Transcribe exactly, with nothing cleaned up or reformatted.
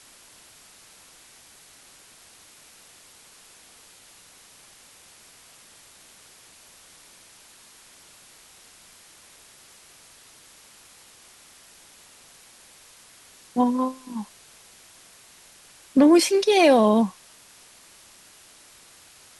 와. 너무 신기해요.